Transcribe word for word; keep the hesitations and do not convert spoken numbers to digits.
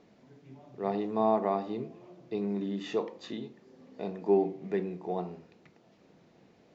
Rahimah Rahim Eng Lee Seok Chee and Goh Beng Kwan